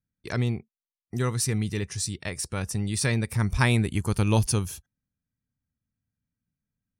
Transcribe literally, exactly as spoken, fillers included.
I mean, you're obviously a media literacy expert, and you say in the campaign that you've got a lot of